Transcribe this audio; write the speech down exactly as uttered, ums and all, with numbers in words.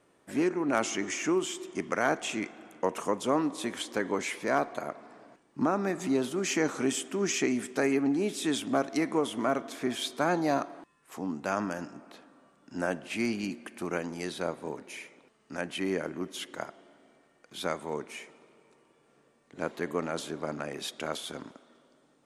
Wielu naszych sióstr i braci odchodzących z tego świata mamy w Jezusie Chrystusie i w tajemnicy Jego zmartwychwstania fundament nadziei, która nie zawodzi. Nadzieja ludzka zawodzi. Dlatego nazywana jest czasem